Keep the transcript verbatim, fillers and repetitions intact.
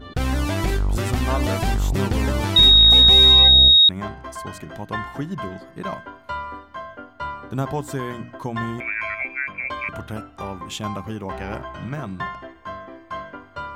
Precis som alla som snor. Så ska vi prata om skidor idag. Den här poddserien kommer i porträtt av kända skidåkare, men